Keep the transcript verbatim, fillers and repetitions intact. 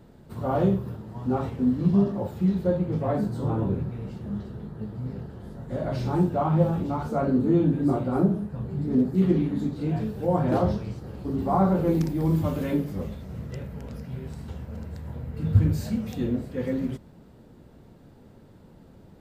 frei nach Belieben auf vielfältige Weise zu handeln. Er erscheint daher nach seinem Willen immer dann, wenn Irreligiosität vorherrscht und wahre Religion verdrängt wird. Die Prinzipien der Religion